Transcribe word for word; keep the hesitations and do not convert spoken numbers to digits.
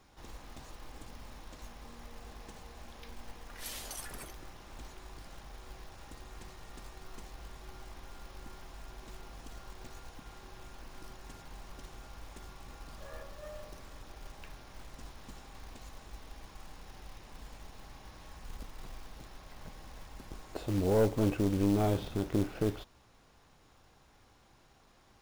Some workbench would be nice, I can fix